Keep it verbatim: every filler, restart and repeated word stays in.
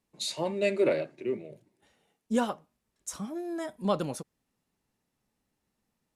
さんねんぐらいやってる？もう。いや、さんねん、まあでもそ